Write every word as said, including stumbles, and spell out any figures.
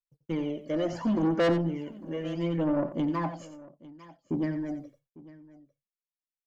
eh, tenés un montón de, de dinero en apps, finalmente.